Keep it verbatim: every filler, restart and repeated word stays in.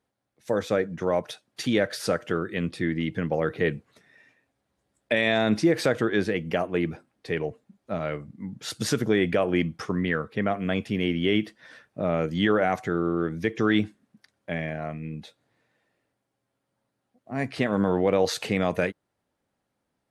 Farsight dropped T X Sector into the Pinball Arcade. And T X Sector is a Gottlieb table, uh, specifically a Gottlieb Premier. Came out in nineteen eighty-eight, uh, the year after Victory. And I can't remember what else came out that year.